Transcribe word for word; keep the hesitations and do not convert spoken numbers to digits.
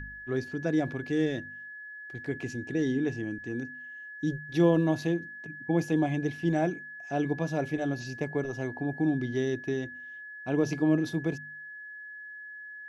lo disfrutarían porque, pues creo que es increíble, ¿sí me entiendes? Y yo no sé, como esta imagen del final, algo pasaba al final, no sé si te acuerdas, algo como con un billete, algo así como súper